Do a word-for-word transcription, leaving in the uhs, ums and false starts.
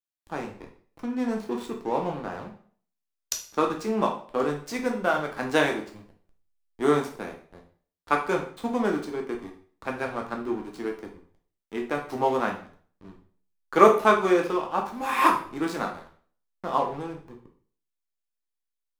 파인데 쿤니는 소스 부어 먹나요? 저도 찍먹. 저는 찍은 다음에 간장에도 찍는 이런 스타일. 가끔 소금에도 찍을 때도 있고 간장만 단독으로 찍을 때도 있고 일단 부먹은 아닙니다. 음. 그렇다고 해서 아 부먹! 이러진 않아요. 아 오늘은